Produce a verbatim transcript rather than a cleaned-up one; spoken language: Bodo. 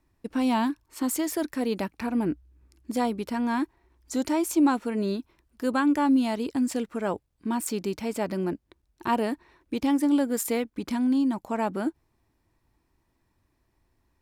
बिफाया सासे सोरखारि डाक्टारमोन, जाय बिथाङा जुथाइ सिमाफोरनि गोबां गामियारि ओनसोलफोराव मासि दैथायजादोंमोन, आरो बिथांजों लोगोसे बिथांनि नखराबो